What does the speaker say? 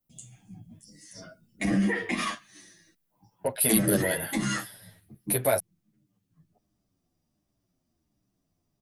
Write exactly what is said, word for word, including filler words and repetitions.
Ok, pues bueno. ¿Qué pasa?